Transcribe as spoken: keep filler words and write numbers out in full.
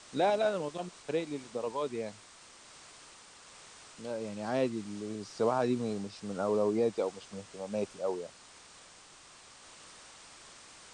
لا لا الموضوع مش فارق لي للدرجه دي يعني. لا يعني عادي، السباحه دي م- مش من اولوياتي او مش من اهتماماتي قوي يعني.